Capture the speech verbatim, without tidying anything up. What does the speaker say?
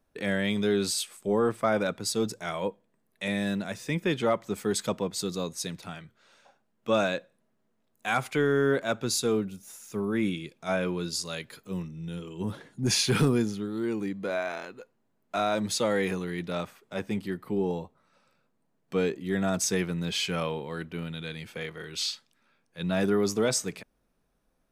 airing. There's four or five episodes out, and I think they dropped the first couple episodes all at the same time. But after episode three, I was like, oh no, the show is really bad. I'm sorry, Hilary Duff. I think you're cool, but you're not saving this show or doing it any favors. And neither was the rest of the cast.